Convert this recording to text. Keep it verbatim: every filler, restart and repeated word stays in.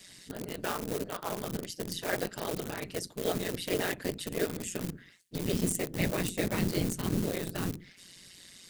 Hani ben bunu almadım, işte dışarıda kaldım, herkes kullanıyor, bir şeyler kaçırıyormuşum gibi hissetmeye başlıyor bence insan. O yüzden